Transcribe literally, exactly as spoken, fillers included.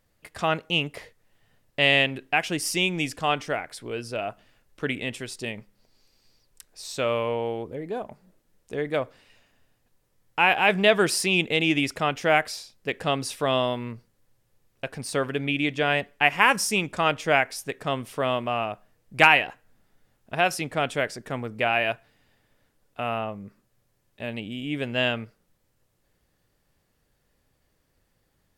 Con Incorporated, and actually seeing these contracts was uh, pretty interesting. So there you go. There you go. I, I've never seen any of these contracts that comes from a conservative media giant. I have seen contracts that come from uh, Gaia. I have seen contracts that come with Gaia. Um, and even them.